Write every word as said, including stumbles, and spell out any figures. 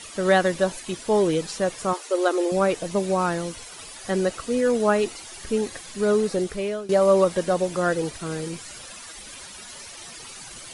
The rather dusky foliage sets off the lemon white of the wild, and the clear white, pink, rose, and pale yellow of the double guarding pines.